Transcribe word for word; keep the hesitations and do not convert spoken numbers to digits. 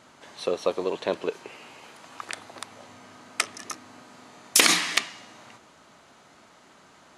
So it's like a little template.